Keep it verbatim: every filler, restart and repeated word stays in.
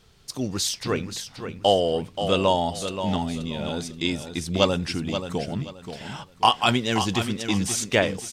School restraint, restraint of, of the last, the last nine years, nine years is, is well and truly gone. gone. I, I mean, there is a difference I mean, in, scale. in scale.